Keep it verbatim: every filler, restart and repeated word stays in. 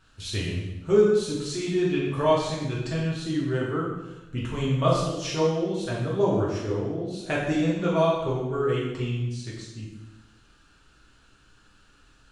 scene, Hood succeeded in crossing the Tennessee River between Muscle Shoals and the Lower Shoals at the end of October eighteen sixty.